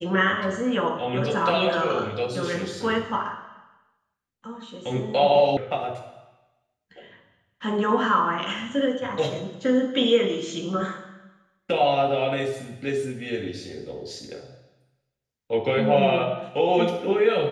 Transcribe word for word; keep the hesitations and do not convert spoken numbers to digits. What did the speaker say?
行吗？还是有有找一个有人规划？哦，学生哦，很友好哎、欸，这个价钱就是毕业旅行吗？对啊对啊，类似类似毕业旅行的东西啊。我规划，嗯，我我我也有